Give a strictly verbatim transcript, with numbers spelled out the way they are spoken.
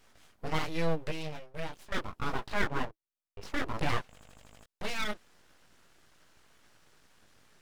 without you being in real trouble, on a terrible trouble. Yeah. We are